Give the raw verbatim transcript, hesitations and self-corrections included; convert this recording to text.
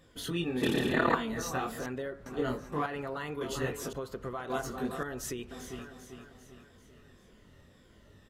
Sweden and airline and stuff, and they're, you know, providing a language that's supposed to provide lots of concurrency.